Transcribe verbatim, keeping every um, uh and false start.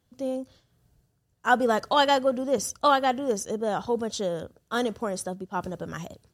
thing, I'll be like, oh, I gotta go do this. Oh, I gotta do this. It'll be a whole bunch of unimportant stuff be popping up in my head.